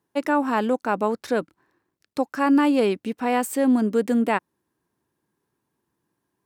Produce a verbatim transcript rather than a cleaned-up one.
गावहा लकआपआव थ्रोब, थखा नायै बिफायासो मोनबोदोंदा।